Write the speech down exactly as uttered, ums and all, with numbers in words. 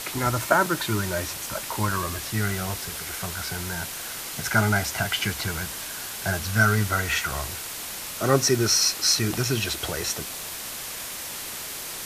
Now the fabric's really nice. It's that corduroy material. Let's see if we can focus in there. It's got a nice texture to it, and it's very, very strong. I don't see this suit. This is just placed.